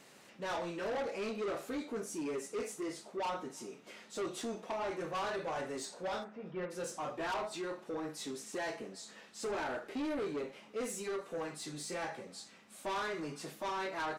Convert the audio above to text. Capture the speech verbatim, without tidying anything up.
Now we know what angular frequency is. It's this quantity. So two pi divided by this quantity gives us about zero point two seconds. So our period is zero point two seconds. Finally, to find our